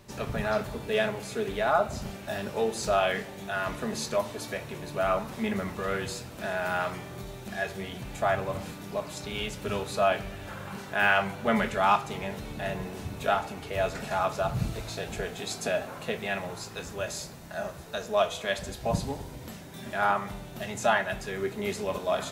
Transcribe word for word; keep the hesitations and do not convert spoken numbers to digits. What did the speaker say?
of being able to put the animals through the yards, and also um, from a stock perspective as well, minimum brews, um, as we trade a lot of, lot of steers, but also um, when we're drafting and, and drafting cows and calves up, et cetera, just to keep the animals as less, uh, as low stressed as possible. Um, and in saying that too, we can use a lot of low